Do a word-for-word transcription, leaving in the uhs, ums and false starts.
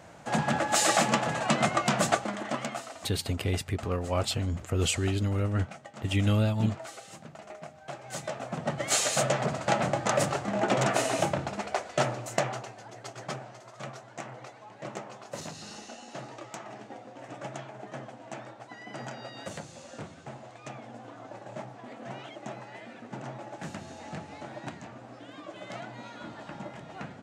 Just in case people are watching for this reason or whatever. Did you know that one?